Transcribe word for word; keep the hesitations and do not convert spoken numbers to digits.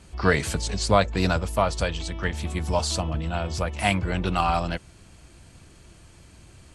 grief. It's it's like the you know the five stages of grief if you've lost someone. You know, it's like anger and denial and everything.